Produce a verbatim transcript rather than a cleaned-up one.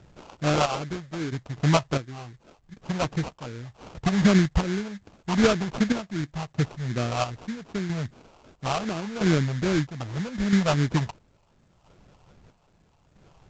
내가 아들도 이렇게 고맙다고 생각했을 거예요. 동선 이팔로 우리 아들 초등학교 입학했습니다. 신입생은 마흔아홉 명이었는데 이제 많은 분이랑이 좀